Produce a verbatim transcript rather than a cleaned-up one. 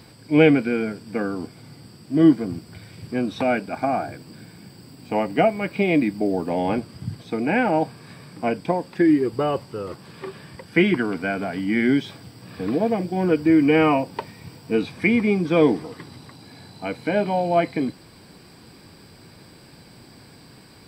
limited their moving inside the hive. So I've got my candy board on. So now I'd talk to you about the feeder that I use. And what I'm going to do now is feeding's over. I fed all I can